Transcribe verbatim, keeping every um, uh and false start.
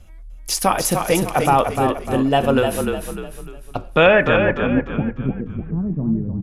started to think about the, the level of a burden